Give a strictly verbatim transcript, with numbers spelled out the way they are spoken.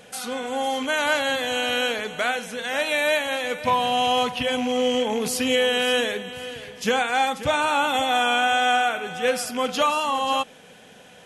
سوم بزعه پاک موسی جعفر جسم و جان